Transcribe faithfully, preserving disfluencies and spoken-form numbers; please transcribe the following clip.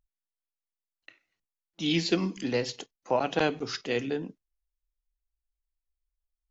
Diesem lässt Porter bestellen.